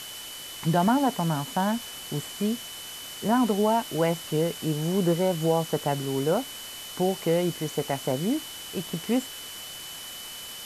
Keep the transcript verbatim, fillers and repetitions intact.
Demande à ton enfant aussi l'endroit où est-ce qu'il voudrait voir ce tableau-là pour qu'il puisse être à sa vue et qu'il puisse